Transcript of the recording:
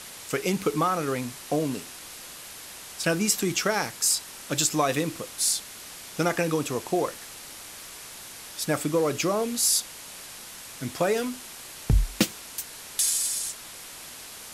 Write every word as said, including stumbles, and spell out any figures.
for input monitoring only. So now these three tracks are just live inputs. They're not going to go into record. So now if we go to our drums and play them,